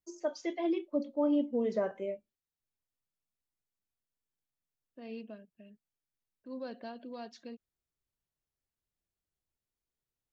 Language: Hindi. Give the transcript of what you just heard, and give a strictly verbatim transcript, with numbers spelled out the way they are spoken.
सबसे पहले खुद को ही भूल जाते हैं। सही बात है। तू बता, तू आजकल